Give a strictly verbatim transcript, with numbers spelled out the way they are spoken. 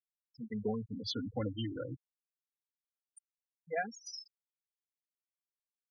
something going from a certain point of view, right? Yes.